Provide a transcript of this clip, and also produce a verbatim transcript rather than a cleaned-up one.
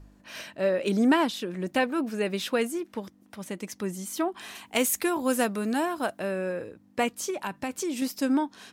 Euh, et l'image, le tableau que vous avez choisi pour, pour cette exposition, est-ce que Rosa Bonheur euh, pâtit, a pâti justement